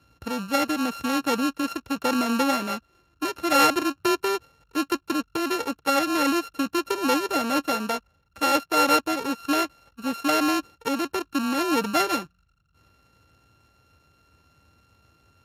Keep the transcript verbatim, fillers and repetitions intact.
फ्रिज्जै च मसलें करी किश फिकरमंद है न। में खराब रुट्टी ते इक त्रुट्टे दे उपकरण आह्ली स्थिति च नेईं रौह्ना चांह्दा, खास तौरा पर इसलै जिसलै में एह्दे पर किन्ना निर्भर आं।